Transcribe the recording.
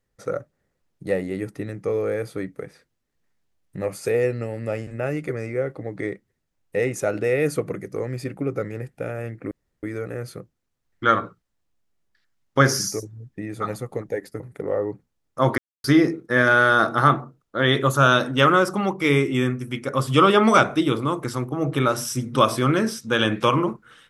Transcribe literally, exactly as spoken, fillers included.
Y ahí ellos tienen todo eso y pues, no sé, no, no hay nadie que me diga como que, hey, sal de eso, porque todo mi círculo también está incluido en eso. Claro. Pues, Entonces, sí, son esos contextos que lo hago. ok, sí, eh, ajá. Eh, o sea, ya una vez como que identifica, o sea, yo lo llamo gatillos, ¿no? Que son como que las situaciones del entorno